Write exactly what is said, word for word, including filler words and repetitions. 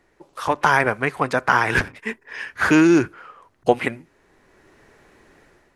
เขาตายแบบไม่ควรจะตายเลยคือผมเห็น